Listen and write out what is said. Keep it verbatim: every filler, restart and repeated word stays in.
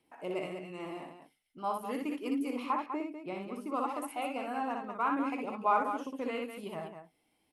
لان نظرتك انت لحاجتك، يعني بصي بلاحظ حاجه ان انا لما بعمل حاجه ما بعرفش اشوف العيب فيها.